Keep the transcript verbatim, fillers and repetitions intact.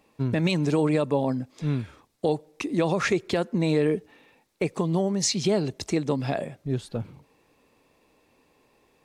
mm. med minderåriga barn. Mm. Och jag har skickat ner ekonomisk hjälp till de här. Just det.